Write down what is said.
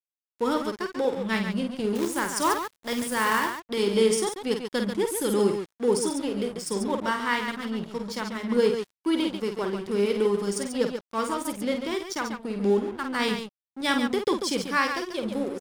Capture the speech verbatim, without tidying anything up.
phối hợp với các bộ ngành nghiên cứu, rà soát, đánh giá để đề xuất việc cần thiết sửa đổi, bổ sung Nghị định số một trăm ba mươi hai năm hai nghìn không trăm hai mươi quy định về quản lý thuế đối với doanh nghiệp có giao dịch liên kết trong quý bốn năm nay, nhằm tiếp tục triển khai các nhiệm vụ